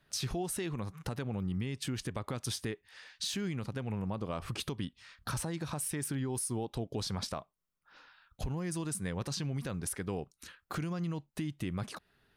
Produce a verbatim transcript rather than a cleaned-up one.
地方政府の建物に命中して爆発して、周囲の建物の窓が吹き飛び、火災が発生する様子を投稿しました。この映像ですね、私も見たんですけど、車に乗っていて巻き込